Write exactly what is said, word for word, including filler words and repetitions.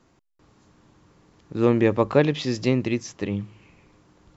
зомби апокалипсис день тридцать три